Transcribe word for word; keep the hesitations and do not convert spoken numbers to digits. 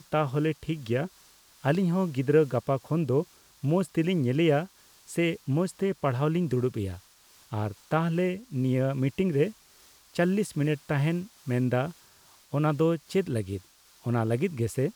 ᱛᱟᱦᱚᱞᱮ ᱴᱷᱤᱠ ᱜᱮᱭᱟ ᱟᱹᱞᱤᱧ ᱦᱚᱸ ᱜᱤᱫᱽᱨᱟᱹ ᱜᱟᱯᱟ ᱠᱷᱚᱱ ᱫᱚ ᱢᱚᱸᱡᱽ ᱛᱮᱞᱤᱧ ᱧᱮᱞᱮᱭᱟ ᱥᱮ ᱢᱚᱸᱡᱽ ᱛᱮ ᱯᱟᱲᱦᱟᱣ ᱞᱤᱧ ᱫᱩᱲᱩᱵ ᱮᱭᱟ᱾ ᱟᱨ ᱛᱟᱦᱞᱮ ᱱᱤᱭᱟᱹ ᱢᱤᱴᱤᱝ ᱨᱮ ᱪᱚᱞᱞᱤᱥ ᱢᱤᱱᱤᱴ ᱛᱟᱦᱮᱱ ᱢᱮᱱᱫᱟ ᱚᱱᱟ ᱫᱚ ᱪᱮᱫ ᱞᱟᱹᱜᱤᱫ? ᱚᱱᱟ ᱞᱟᱹᱜᱤᱫ ᱜᱮᱥᱮ